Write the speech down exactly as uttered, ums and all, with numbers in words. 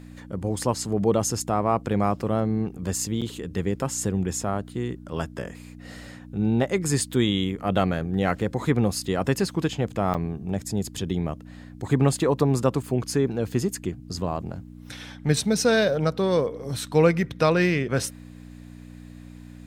Bohuslav Svoboda se stává primátorem ve svých sedmdesáti devíti letech. Neexistují, Adame, nějaké pochybnosti. A teď se skutečně ptám, nechci nic předjímat. Pochybnosti o tom, zda tu funkci fyzicky zvládne. My jsme se na to s kolegy ptali ve